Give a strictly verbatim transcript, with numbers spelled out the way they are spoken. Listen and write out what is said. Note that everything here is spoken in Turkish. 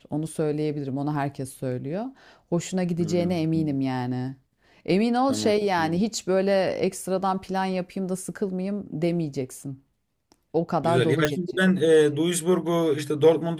Onu söyleyebilirim. Onu herkes söylüyor. Hoşuna gideceğine Hmm. eminim yani. Emin ol Tamam. şey yani Tamam. hiç böyle ekstradan plan yapayım da sıkılmayayım demeyeceksin. O kadar Güzel. dolu Ya şimdi geçecek. ben e, Duisburg'u işte Dortmund'u